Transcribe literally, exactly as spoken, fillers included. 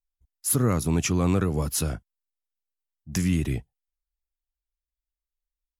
Сразу начала нарываться. Двери.